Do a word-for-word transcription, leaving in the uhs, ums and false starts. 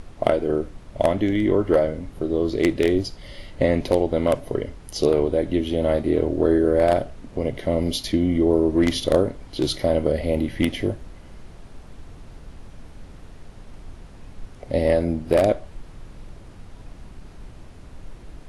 either on duty or driving for those eight days and total them up for you. So that gives you an idea of where you're at when it comes to your restart. Just kind of a handy feature. And that